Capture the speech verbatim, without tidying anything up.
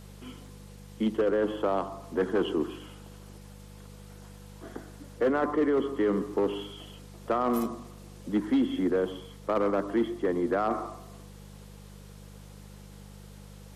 y Teresa de Jesús. En aquellos tiempos tan difíciles para la cristianidad,